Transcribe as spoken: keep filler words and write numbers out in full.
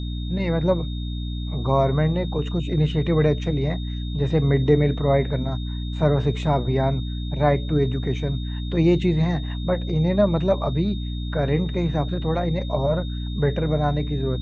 नहीं मतलब गवर्नमेंट ने कुछ कुछ इनिशिएटिव बड़े अच्छे लिए हैं, जैसे मिड डे मील प्रोवाइड करना, सर्व शिक्षा अभियान, राइट टू एजुकेशन, तो ये चीजें हैं, बट इन्हें ना मतलब अभी करंट के हिसाब से थोड़ा इन्हें और बेटर बनाने की जरूरत